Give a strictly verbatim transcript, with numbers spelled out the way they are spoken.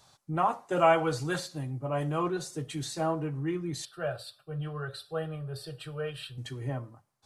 Not that I was listening, but I noticed that you sounded really stressed when you were explaining the situation to him.